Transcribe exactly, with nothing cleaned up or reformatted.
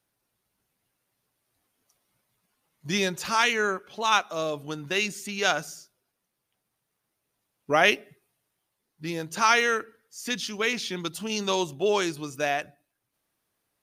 The entire plot of When They See Us, right? The entire situation between those boys was that